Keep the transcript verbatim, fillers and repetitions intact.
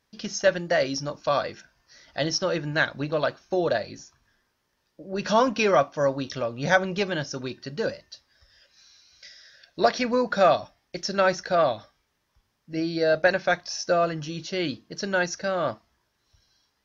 week is seven days, not five. And it's not even that. We got like four days. We can't gear up for a week long. You haven't given us a week to do it. Lucky Wheel car. It's a nice car. The uh, Benefactor Starling G T. It's a nice car.